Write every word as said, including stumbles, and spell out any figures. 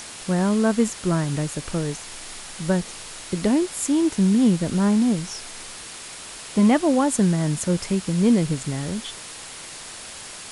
Well, love is blind, I suppose, but it don't seem to me that mine is. There never was a man so taken in at his marriage.